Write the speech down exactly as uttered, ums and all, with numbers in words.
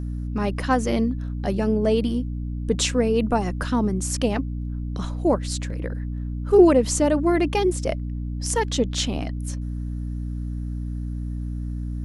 My cousin, a young lady, betrayed by a common scamp, a horse trader. Who would have said a word against it? Such a chance.